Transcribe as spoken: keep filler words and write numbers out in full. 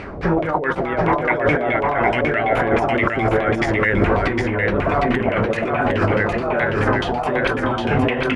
Of course, we have to have